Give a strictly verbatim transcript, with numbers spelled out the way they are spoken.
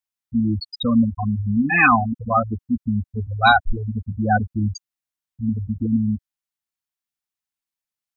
He is showing them on now a lot of the teachings for the last year, the Beatitudes in the beginning.